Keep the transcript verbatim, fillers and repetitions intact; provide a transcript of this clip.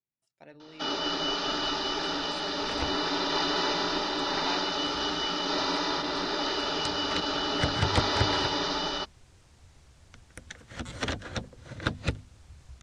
but I believe